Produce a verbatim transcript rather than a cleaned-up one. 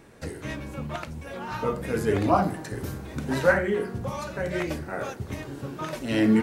But because they wanted to. It's right here. It's right here in your heart. And